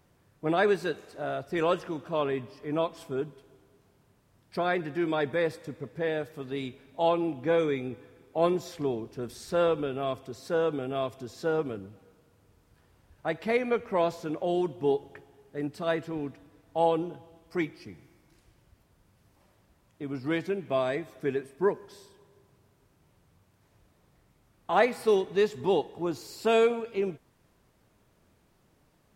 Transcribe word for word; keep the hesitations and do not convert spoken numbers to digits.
When I was at uh, Theological College in Oxford, trying to do my best to prepare for the ongoing onslaught of sermon after sermon after sermon, I came across an old book entitled On Preaching. It was written by Phillips Brooks. I thought this book was so important